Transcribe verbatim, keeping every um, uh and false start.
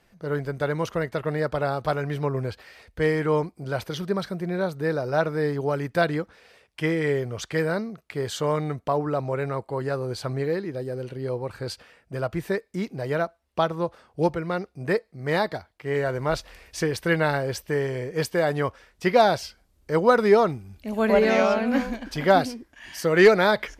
pero intentaremos conectar con ella para, para el mismo lunes. Pero las tres últimas cantineras del alarde igualitario que nos quedan, que son Paula Moreno Collado de San Miguel, Idaia del Río Borges de Lapice y Nayara Pardo Woppelman de Meaca, que además se estrena este, este año. Chicas, eguerdion. Eguerdion. Chicas, zorionak.